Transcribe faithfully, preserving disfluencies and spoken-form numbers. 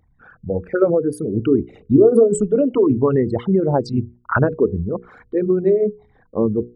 뭐 캘럼 허드슨, 오도이 이런 선수들은 또 이번에 이제 합류를 하지 않았거든요. 때문에 어, 뭐